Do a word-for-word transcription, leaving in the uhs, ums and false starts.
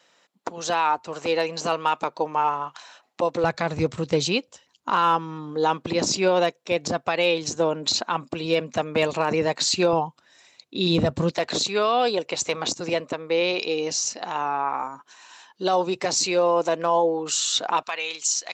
posar Tordera dins del mapa com a poble cardioprotegit. Amb l'ampliació d'aquests aparells doncs, ampliem també el radi d'acció i de protecció i el que estem estudiant també és eh, la ubicació de nous aparells